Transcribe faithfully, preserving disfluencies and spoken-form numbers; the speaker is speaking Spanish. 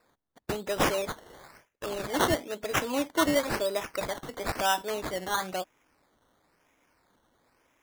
Entonces, eh, no sé, me parece muy curioso las cosas que te estaba mencionando.